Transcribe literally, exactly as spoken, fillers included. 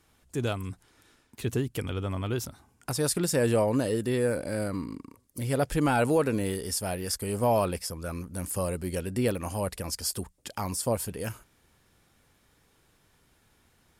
i den kritiken eller den analysen? Alltså jag skulle säga ja och nej. Det är, um, hela primärvården i, i Sverige ska ju vara liksom den, den förebyggande delen och ha ett ganska stort ansvar för det.